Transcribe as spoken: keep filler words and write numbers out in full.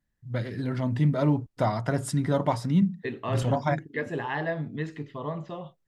بقى الارجنتين بقاله بتاع ثلاث سنين كده، اربع سنين بصراحه الارجنتين في يعني. كاس العالم مسكت فرنسا